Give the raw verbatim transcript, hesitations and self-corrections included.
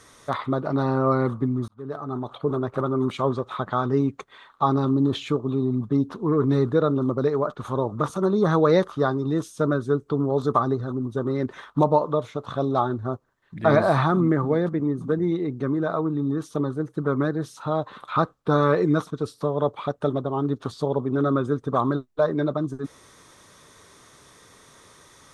احمد، انا بالنسبه لي انا مطحون. انا كمان انا مش عاوز اضحك عليك. انا من الشغل للبيت نادرا لما بلاقي وقت فراغ، بس انا ليا هوايات يعني لسه ما زلت مواظب عليها من زمان، ما بقدرش اتخلى عنها. أ- دي بز... اهم هوايه بالنسبه لي الجميله قوي اللي لسه ما زلت بمارسها، حتى الناس بتستغرب، حتى المدام عندي بتستغرب ان انا ما زلت بعملها، ان انا بنزل